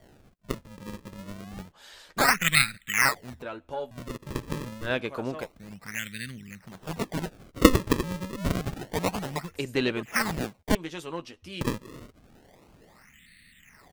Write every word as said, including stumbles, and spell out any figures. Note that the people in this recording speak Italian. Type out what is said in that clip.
Oltre al povero, eh, che comunque non cagarvene nulla, e delle persone invece sono oggettivi.